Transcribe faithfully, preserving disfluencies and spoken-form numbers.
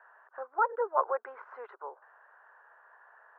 I wonder what would be suitable.